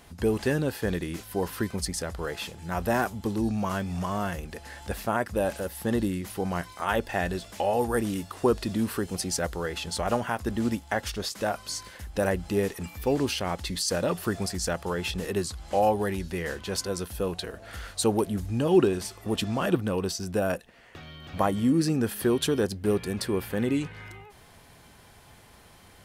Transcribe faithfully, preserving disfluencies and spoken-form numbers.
built-in affinity for frequency separation. Now that blew my mind. The fact that Affinity for my iPad is already equipped to do frequency separation, so I don't have to do the extra steps that I did in Photoshop to set up frequency separation. It is already there just as a filter. So what you've noticed, what you might have noticed is that by using the filter that's built into Affinity,